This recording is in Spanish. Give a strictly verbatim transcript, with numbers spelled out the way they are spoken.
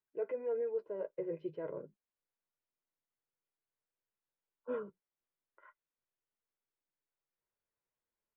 Lo que más me gusta es el chicharrón.